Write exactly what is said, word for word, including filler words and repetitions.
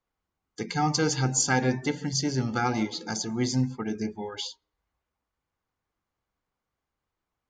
The countess had cited differences in values as the reason for the divorce.